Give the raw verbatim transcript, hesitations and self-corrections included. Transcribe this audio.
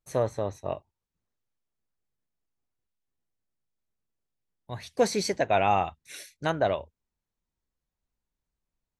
そうそうそう。もう引っ越ししてたから、なんだろう。